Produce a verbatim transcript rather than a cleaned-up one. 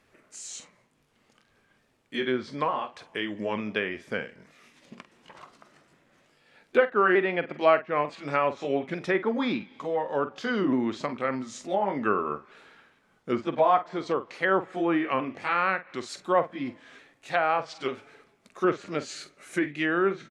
It is not a one-day thing. Decorating at the Black Johnston household can take a week or, or two, sometimes longer. As the boxes are carefully unpacked, a scruffy cast of Christmas figures